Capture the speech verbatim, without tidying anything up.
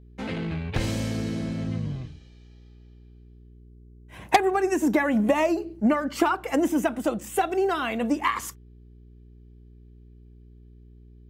Hey everybody, this is Gary Vaynerchuk, and this is episode seventy-nine of the Ask